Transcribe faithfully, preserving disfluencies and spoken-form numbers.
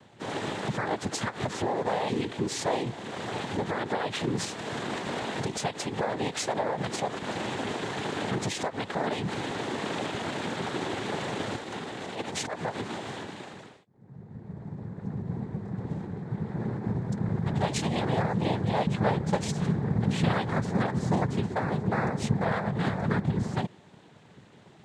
Where you can see the vibrations detected by the accelerometer. And to stop recording, you can stop button. Okay, so here we are at the M B H rate test, showing us around forty-five miles per hour now, and I can see